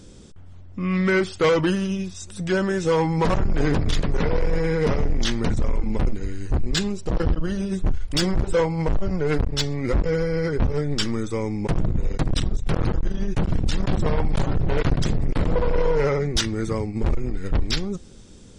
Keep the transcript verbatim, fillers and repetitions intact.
Mister Beast, give me some money, give me some money. Mister Beast, give me some money, give me some money. Mister Beast, give me some money, give me some money.